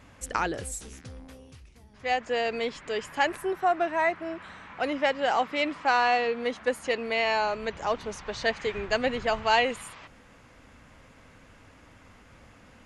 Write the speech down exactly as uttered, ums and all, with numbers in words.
ist alles. Ich werde mich durchs Tanzen vorbereiten und ich werde auf jeden Fall mich ein bisschen mehr mit Autos beschäftigen, damit ich auch weiß,